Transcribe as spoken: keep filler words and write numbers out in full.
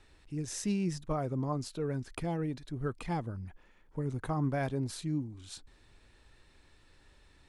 He is seized by the monster and carried to her cavern, where the combat ensues.